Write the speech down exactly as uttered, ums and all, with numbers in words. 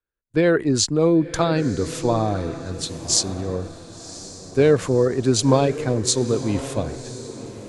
There is no time to fly, answered the Signor. Therefore, it is my counsel that we fight.